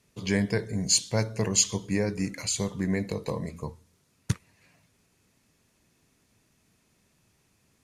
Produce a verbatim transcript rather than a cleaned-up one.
Sorgente in spettroscopia di assorbimento atomico.